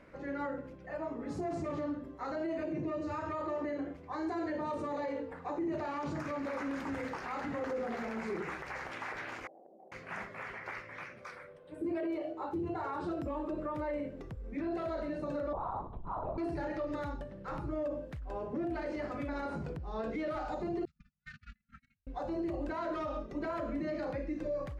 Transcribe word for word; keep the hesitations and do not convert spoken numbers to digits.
Trainer एवं resource person आदरणीय व्यक्तित्व चार्ट अकाउन्टेन्ट अन्जान नेपाल सरलाई अतिथिता आसन ग्रहण गर्न निम्ति हार्दिक अनुरोध गर्न चाहन्छु। त्यसैगरी अतिथिता आसन ग्रहणको क्रमलाई निरन्तरता दिने सन्दर्भमा यस कार्यक्रममा आफ्नो भूमिलाई चाहिँ हामीमा लिएर अत्यन्तै अत्यन्तै उदार र उदार हृदयका व्यक्तित्व